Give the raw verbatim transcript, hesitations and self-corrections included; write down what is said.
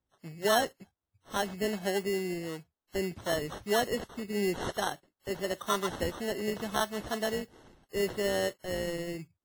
what has been holding you in place? What is keeping you stuck? Is it a conversation that you need to have with somebody? Is it a